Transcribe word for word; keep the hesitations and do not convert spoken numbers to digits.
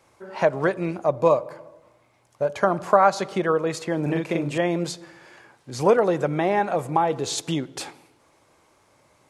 had written a book. That term prosecutor, at least here in the New King James, is literally the man of my dispute.